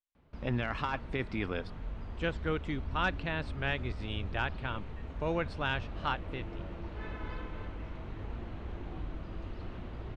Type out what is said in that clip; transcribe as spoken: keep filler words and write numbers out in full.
in their Hot fifty list. Just go to podcastmagazine.com forward slash Hot fifty.